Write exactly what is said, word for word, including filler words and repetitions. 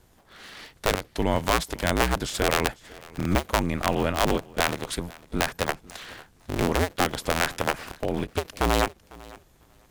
Tervetuloa vastikään lähetysseuralle Mekongin alueen aluepäälliköksi lähtevä, juuri oikeastaan lähtevä Olli Pitkänen ja